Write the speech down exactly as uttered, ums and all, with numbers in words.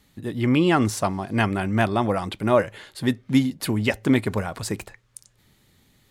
gemensamma nämnaren mellan våra entreprenörer. Så vi, vi tror jättemycket på det här på sikt.